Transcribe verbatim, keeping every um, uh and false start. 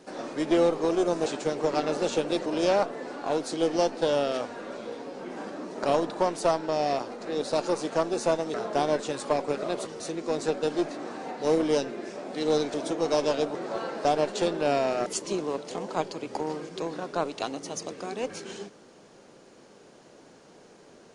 ვიდეო რგოლი, რომელშიც ჩვენ ქვეყანას და შემდეგ გულია აუცილებლად გაუთქვამს ამ სახელს იქამდე, სანამ დანარჩენ სხვა ქვეყნებს ისინი კონცერტებით მოივლიან პირველ რიგში უკვე გადაღებული დანარჩენ ცდილობთ, რომ ქართული კულტურა გავიტანოთ საზღვარგარეთ.